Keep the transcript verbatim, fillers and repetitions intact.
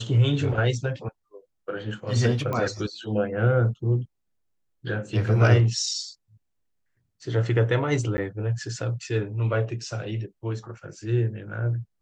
que rende mais, né? Quando quando a gente E consegue rende fazer as mais. coisas de manhã, tudo, já É fica verdade. mais. Você já fica até mais leve, né? Que você sabe que você não vai ter que sair depois para fazer, nem nada.